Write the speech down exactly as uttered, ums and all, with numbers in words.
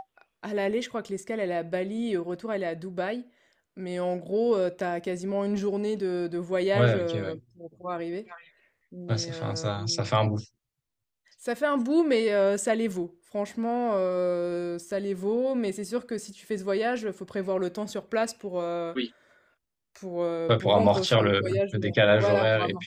À l'aller, je crois que l'escale, elle est à Bali et au retour, elle est à Dubaï. Mais en gros, euh, t'as quasiment une journée de, de voyage Ouais, ok, euh, ouais. pour, pour arriver. Ouais, Mais ça fait un, euh, ça, ça fait un bout. ça fait un bout, mais euh, ça les vaut. Franchement, euh, ça les vaut. Mais c'est sûr que si tu fais ce voyage, il faut prévoir le temps sur place pour, euh, Oui. pour, euh, Ouais, pour pour rendre amortir le, le voyage. le euh, décalage Voilà, pour horaire et avoir. puis